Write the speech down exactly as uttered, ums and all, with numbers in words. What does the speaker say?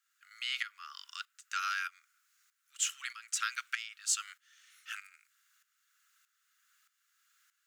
mega meget, og der er utrolig mange tanker bag det, som han